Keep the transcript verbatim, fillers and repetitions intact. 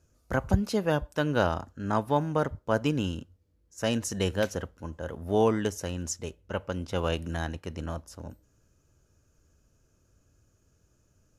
ప్రపంచవ్యాప్తంగా November పదిని science డేగా జరుపుకుంటారు. వరల్డ్ సైన్స్ డే, ప్రపంచ వైజ్ఞానిక దినోత్సవం.